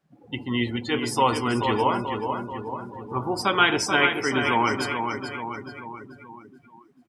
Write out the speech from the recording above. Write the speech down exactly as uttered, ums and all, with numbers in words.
You can use whichever size lens you like. I've also made a snag-free design.